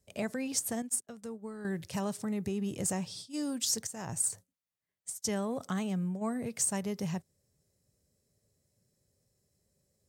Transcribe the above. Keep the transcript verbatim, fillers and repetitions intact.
every sense of the word, California Baby is a huge success. Still, I am more excited to have